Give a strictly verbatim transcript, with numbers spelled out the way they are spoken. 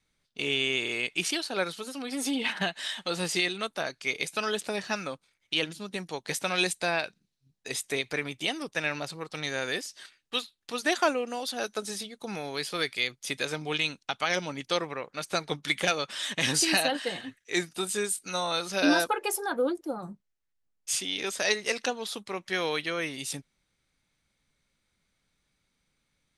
Eh, y sí, o sea, la respuesta es muy sencilla. O sea, si él nota que esto no le está dejando y al mismo tiempo que esto no le está, este, permitiendo tener más oportunidades, pues, pues déjalo, ¿no? O sea, tan sencillo como eso de que si te hacen bullying, apaga el monitor, bro. No es tan complicado. O Sí, sea, salte. entonces, no, o Y más sea, porque es un adulto. sí, o sea, él, él cavó su propio hoyo y siento